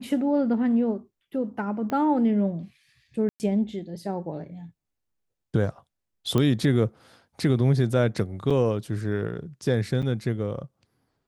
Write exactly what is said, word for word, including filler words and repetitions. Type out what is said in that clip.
吃多了的话，你就就达不到那种就是减脂的效果了呀。对啊，所以这个这个东西在整个就是健身的这个